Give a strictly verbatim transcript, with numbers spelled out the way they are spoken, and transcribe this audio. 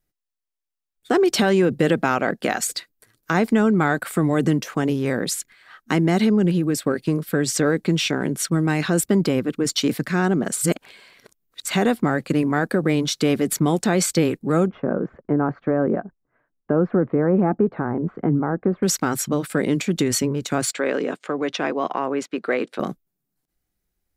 Let me tell you a bit about our guest. I've known Mark for more than twenty years. I met him when he was working for Zurich Insurance, where my husband David was chief economist. As head of marketing, Mark arranged David's multi-state road shows in Australia. Those were very happy times, and Mark is responsible for introducing me to Australia, for which I will always be grateful.